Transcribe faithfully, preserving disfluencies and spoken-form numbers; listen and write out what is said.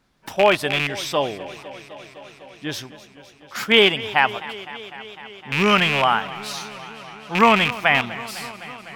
poisoning your soul, just creating havoc, ruining lives, ruining families.